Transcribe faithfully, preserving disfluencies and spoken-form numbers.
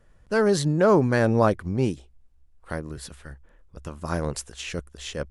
"There is no man like me," cried Lucifer, with a violence that shook the ship.